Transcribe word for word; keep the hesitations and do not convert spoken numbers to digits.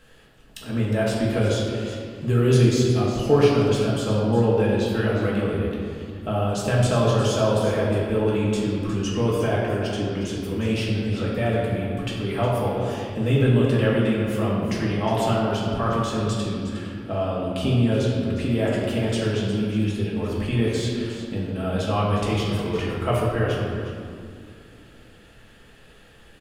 I mean, that's because there is a, a portion of the stem cell world that is very unregulated. Uh, stem cells are cells that have the ability to produce growth factors, to reduce inflammation, and things like that that can be particularly helpful. And they've been looked at everything from treating Alzheimer's and Parkinson's to uh, leukemias and pediatric cancers, and we've used it in orthopedics and uh, as an augmentation for rotator cuff repairs.